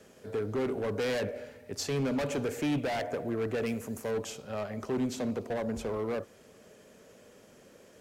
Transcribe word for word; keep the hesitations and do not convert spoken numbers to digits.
they're good or bad. It seemed that much of the feedback that we were getting from folks, uh, including some departments that were